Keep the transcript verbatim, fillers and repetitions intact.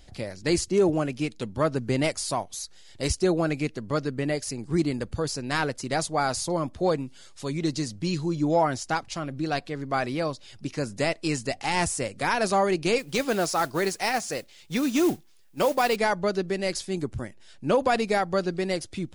Cast. They still want to get the Brother Ben X sauce. They still want to get the Brother Ben X ingredient, the personality. That's why it's so important for you to just be who you are and stop trying to be like everybody else, because that is the asset. God has already gave, given us our greatest asset. You, you. Nobody got Brother Ben X fingerprint. Nobody got Brother Ben X pupil.